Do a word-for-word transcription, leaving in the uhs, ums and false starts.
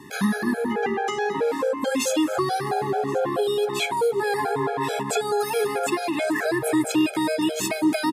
我喜欢一出门就为了家人和自己的理想打